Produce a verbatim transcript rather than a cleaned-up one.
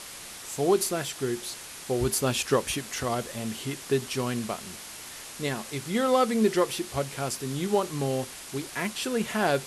forward slash groups, forward slash dropship tribe, and hit the join button. Now, if you're loving the Dropship Podcast and you want more, we actually have